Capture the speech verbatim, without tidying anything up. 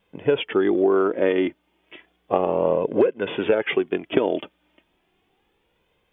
in history where a uh, witness has actually been killed